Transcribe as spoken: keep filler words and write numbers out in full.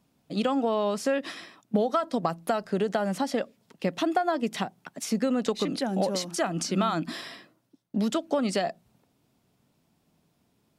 이런 것을 뭐가 더 맞다 그르다는 사실 이렇게 판단하기 자, 지금은 조금 쉽지, 어, 쉽지 않지만 음. 무조건 이제